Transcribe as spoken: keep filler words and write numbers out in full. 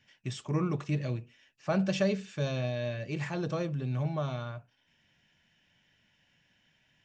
يسكرولوا كتير قوي. فانت شايف آه، ايه الحل طيب؟ لان هم